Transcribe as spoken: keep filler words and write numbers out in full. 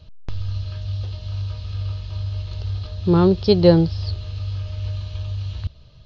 манки денс